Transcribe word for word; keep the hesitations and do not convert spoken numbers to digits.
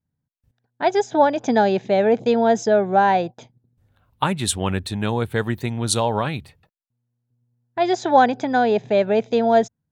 I just wanted to know if everything was all right. I just wanted to know if everything was all right. I just wanted to know if everything was